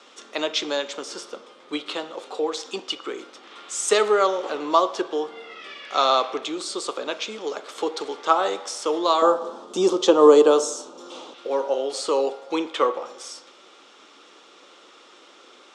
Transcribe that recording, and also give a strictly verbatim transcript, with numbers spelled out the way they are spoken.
energy management system. We can, of course, integrate several and multiple uh, producers of energy, like photovoltaics, solar, diesel generators, or also wind turbines.